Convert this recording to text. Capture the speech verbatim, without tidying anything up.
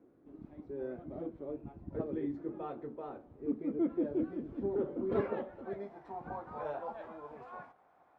Yeah, I hope so. Hopefully he's good bad, good bad. It'll be the, yeah, we need to talk, we need to, we need to talk about yeah. not through this one.